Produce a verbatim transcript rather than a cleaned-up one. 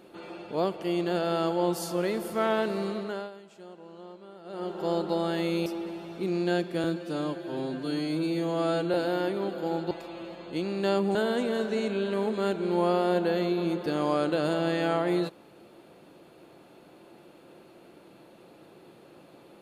وقنا واصرف عنا شر ما قضيت إنك تقضي ولا يقضى إنه لا يذل من واليت ولا يعز